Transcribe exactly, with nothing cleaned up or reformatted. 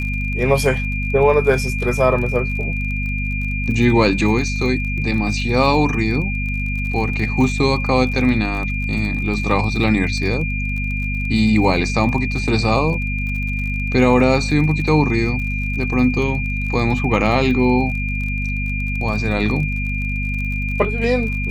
Y no sé, tengo ganas de desestresarme, ¿sabes cómo? Yo igual, yo estoy demasiado aburrido porque justo acabo de terminar eh, los trabajos de la universidad y igual estaba un poquito estresado, pero ahora estoy un poquito aburrido. De pronto podemos jugar a algo o hacer algo. Parece bien.